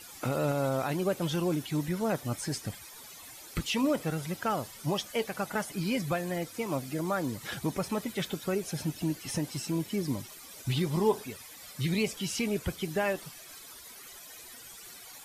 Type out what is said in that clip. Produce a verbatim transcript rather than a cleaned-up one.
Э, они в этом же ролике убивают нацистов. Почему это развлекалово? Может, это как раз и есть больная тема в Германии? Вы посмотрите, что творится с, анти... с антисемитизмом. В Европе еврейские семьи покидают